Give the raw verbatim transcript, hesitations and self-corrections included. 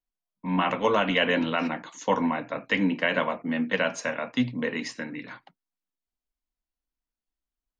Margolariaren lanak forma eta teknika erabat menperatzeagatik bereizten dira.